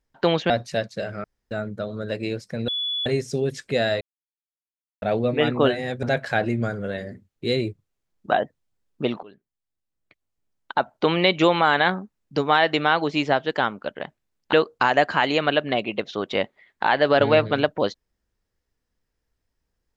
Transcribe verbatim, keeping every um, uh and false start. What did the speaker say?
तुम उसमें। अच्छा अच्छा, हाँ जानता हूँ, मतलब कि उसके अंदर हमारी सोच क्या है, भरा हुआ मान बिल्कुल। रहे हैं पता खाली मान रहे हैं, यही। बस। बिल्कुल। अब तुमने जो माना, तुम्हारा दिमाग उसी हिसाब से काम कर रहा है। लोग आधा खाली है मतलब नेगेटिव सोच है, आधा भरा हुआ है हम्म हम्म। मतलब पॉजिटिव।